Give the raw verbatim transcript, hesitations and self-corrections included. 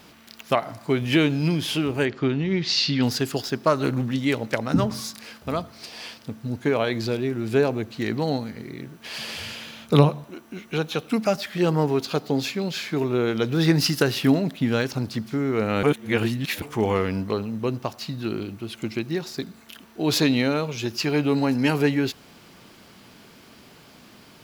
Enfin, que Dieu nous serait connu si on ne s'efforçait pas de l'oublier en permanence. Voilà. Donc mon cœur a exhalé le verbe qui est bon. Et... Alors, j'attire tout particulièrement votre attention sur le, la deuxième citation, qui va être un petit peu euh, pour une bonne, une bonne partie de, de ce que je vais dire. C'est « Ô Seigneur, j'ai tiré de moi une merveilleuse... »